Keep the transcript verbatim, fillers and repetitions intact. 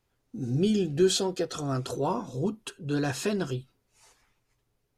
mille deux cent quatre-vingt-trois route de la Fennerie